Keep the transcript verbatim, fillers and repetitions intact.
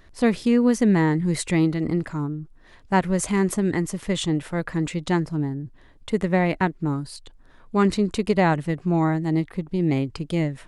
Sir Hugh was a man who strained an income that was handsome and sufficient for a country gentleman, to the very utmost, wanting to get out of it more than it could be made to give.